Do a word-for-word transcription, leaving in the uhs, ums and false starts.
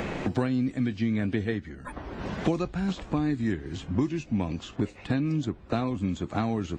brain imaging and behavior. For the past five years, Buddhist monks with tens of thousands of hours of